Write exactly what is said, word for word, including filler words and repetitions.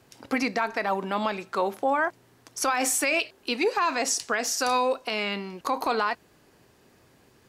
pretty dark that I would normally go for. So I say if you have espresso and cocoa latte,